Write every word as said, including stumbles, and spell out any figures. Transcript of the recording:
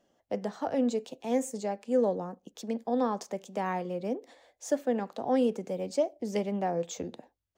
ve daha önceki en sıcak yıl olan iki bin on altıdaki değerlerin sıfır nokta on yedi derece üzerinde ölçüldü.